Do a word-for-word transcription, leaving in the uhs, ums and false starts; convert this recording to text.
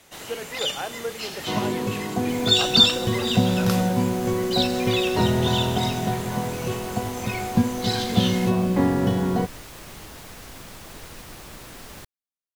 I'm gonna do it. I'm living in defiance. I'm not gonna work.